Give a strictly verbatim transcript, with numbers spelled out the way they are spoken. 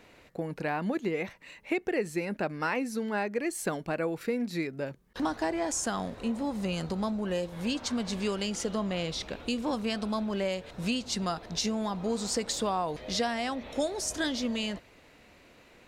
Contra a mulher representa mais uma agressão para a ofendida. Uma cariação envolvendo uma mulher vítima de violência doméstica, envolvendo uma mulher vítima de um abuso sexual, já é um constrangimento.